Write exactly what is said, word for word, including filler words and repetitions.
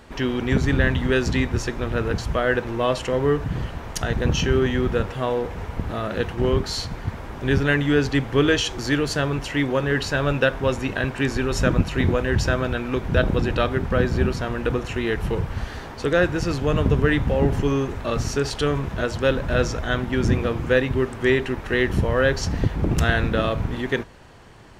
to New Zealand U S D. The signal has expired in the last hour. I can show you that how uh, it works. New Zealand U S D bullish zero seven three one eight seven, that was the entry, zero seven three one eight seven, and look, that was the target price, zero seven three three eight four. So guys, this is one of the very powerful uh, system, as well as I'm using a very good way to trade forex, and uh, you can